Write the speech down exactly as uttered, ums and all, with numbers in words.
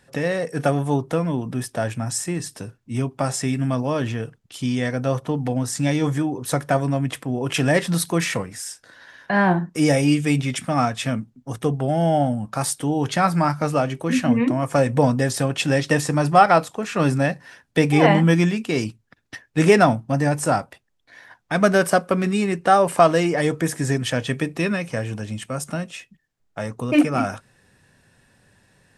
Até eu tava voltando do estágio na sexta e eu passei numa loja que era da Ortobon, assim, aí eu vi, o- só que tava o nome, tipo, Outlet dos Colchões. Ah, E aí vendia, tipo, lá, tinha Ortobon, Castor, tinha as marcas lá de colchão. Então uhum. eu falei, bom, deve ser um Outlet, deve ser mais barato os colchões, né? Peguei o É. número e liguei. Liguei não, mandei WhatsApp. Aí mandei WhatsApp pra menina e tal, falei, aí eu pesquisei no chat G P T, né, que ajuda a gente bastante. Aí eu coloquei lá.